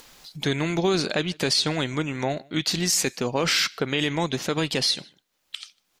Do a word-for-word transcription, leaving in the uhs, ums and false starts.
De nombreuses habitations et monuments utilisent cette roche comme élément de fabrication.